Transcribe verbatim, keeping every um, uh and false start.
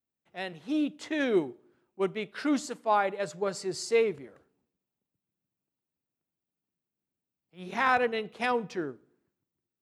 and he too would be crucified as was his Savior. He had an encounter